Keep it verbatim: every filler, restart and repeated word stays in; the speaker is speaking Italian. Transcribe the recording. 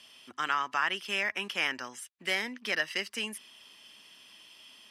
on all body care and candles. Then get a fifteen